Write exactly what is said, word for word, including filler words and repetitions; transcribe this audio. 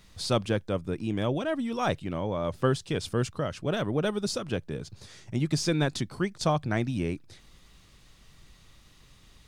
subject of the email, whatever you like, you know, uh, first kiss, first crush, whatever, whatever the subject is. And you can send that to creek talk ninety-eight